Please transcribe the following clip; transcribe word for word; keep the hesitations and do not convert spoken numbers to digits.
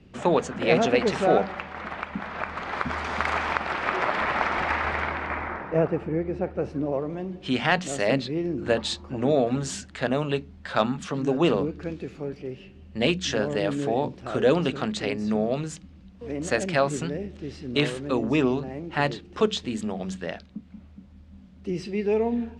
Thoughts at the yeah, age of eighty-four. He had said that norms can only come from the will. Nature, therefore, could only contain norms, says Kelsen, if a will had put these norms there.